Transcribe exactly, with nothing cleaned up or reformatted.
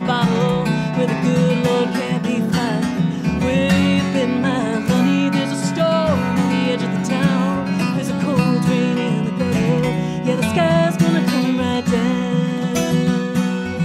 bottle where the good Lord can't be found. Way up in my money, there's a storm on the edge of the town. There's a cold rain in the gutter. Yeah, the sky's gonna come right down.